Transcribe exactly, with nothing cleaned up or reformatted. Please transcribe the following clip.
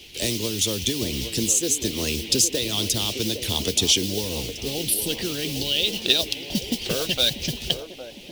anglers are doing consistently to stay on top in the competition world. The old flickering blade? Yep. Perfect. Perfect.